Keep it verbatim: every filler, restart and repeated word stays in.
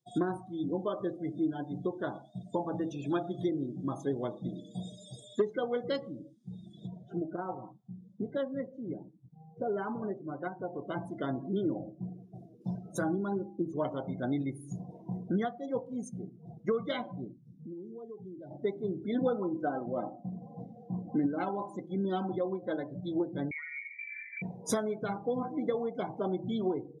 mas que um bater com final de tocar, um bater de mais pequeno, mas é igual que. Pesca o que aqui, smucava, me casnetia, salamo nesse magasta total se caninho, saniman em sua vida nilis. Ni aquele que isque, eu já que, no igual eu que gasté que em pilwa o entalwa, me lawak se que me amo já o encalactivo e canho. Sanita corte já o entaltamitivo.